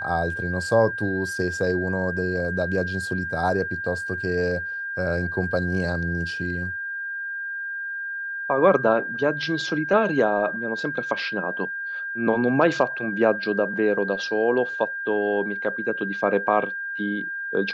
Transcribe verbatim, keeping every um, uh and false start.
altri. Non so tu se sei uno de da viaggi in solitaria piuttosto che, ehm, in compagnia, amici. Ma guarda, viaggi in solitaria mi hanno sempre affascinato. Non ho mai fatto un viaggio davvero da solo, ho fatto, mi è capitato di fare parti, eh,